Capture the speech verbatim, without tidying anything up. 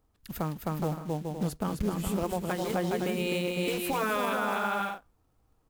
Enfin, enfin, bon, bon, bon, non, c'est pas un peu, je suis vraiment fragile, mais des fois,